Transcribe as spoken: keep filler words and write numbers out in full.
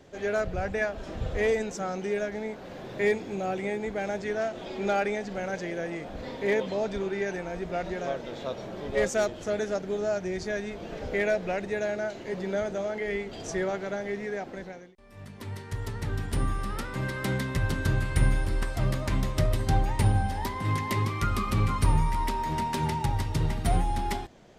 ਜਿਹੜਾ ਬਲੱਡ ਆ ਇਹ ਇਨਸਾਨ ਦੀ ਜਿਹੜਾ ਕਿ ਨਹੀਂ ਇਹ ਨਾਲੀਆਂ 'ਚ ਨਹੀਂ ਬਹਿਣਾ ਚਾਹੀਦਾ, ਨਾੜੀਆਂ 'ਚ ਬਹਿਣਾ ਚਾਹੀਦਾ ਜੀ। ਇਹ ਬਹੁਤ ਜ਼ਰੂਰੀ ਹੈ ਦੇਣਾ ਜੀ ਬਲੱਡ ਜਿਹੜਾ ਇਹ ਸਤ ਸਾਡੇ ਸਤਿਗੁਰੂ ਦਾ ਆਦੇਸ਼ ਹੈ ਜੀ। ਇਹ ਜਿਹੜਾ ਬਲੱਡ ਜਿਹੜਾ ਹੈ ਨਾ ਇਹ ਜਿੰਨਾ ਵੀ ਦੇਵਾਂਗੇ ਅਸੀਂ ਸੇਵਾ ਕਰਾਂਗੇ ਜੀ, ਇਹਦੇ ਆਪਣੇ ਫਾਇਦੇ ਲਈ।